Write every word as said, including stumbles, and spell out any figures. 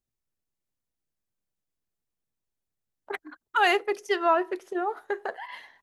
Ouais, effectivement, effectivement.